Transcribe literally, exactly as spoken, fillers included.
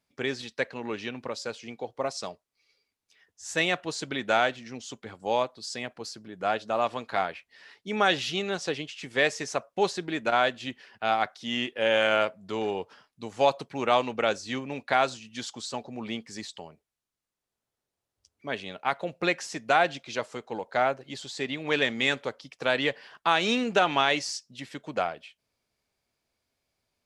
empresa de tecnologia no processo de incorporação, sem a possibilidade de um supervoto, sem a possibilidade da alavancagem. Imagina se a gente tivesse essa possibilidade uh, aqui uh, do, do voto plural no Brasil, num caso de discussão como Lynx e Stone. Imagina, a complexidade que já foi colocada, isso seria um elemento aqui que traria ainda mais dificuldade.